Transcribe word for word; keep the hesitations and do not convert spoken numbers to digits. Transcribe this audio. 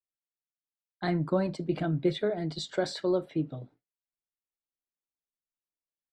I'm going to become bitter and distrustful of people.